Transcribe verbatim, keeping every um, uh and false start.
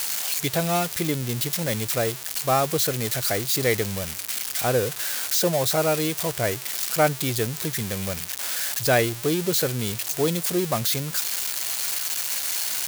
बिथाङा फिल्म दिन्थिफुंनायनिफ्राय बा बोसोरनि थाखाय जिरायदोंमोन आरो सोमावसारारि फावथाय क्रांतिजों फैफिनदोंमोन, जाय बै बोसोरनि बयनिख्रुइ बांसिन